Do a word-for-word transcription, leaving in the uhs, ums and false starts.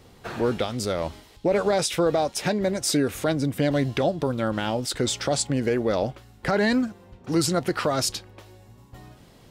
we're donezo. Let it rest for about ten minutes so your friends and family don't burn their mouths, because trust me, they will. Cut in, loosen up the crust,